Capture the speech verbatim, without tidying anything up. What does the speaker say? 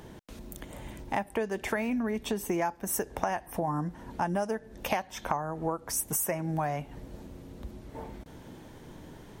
After the train reaches the opposite platform, another catch car works the same way.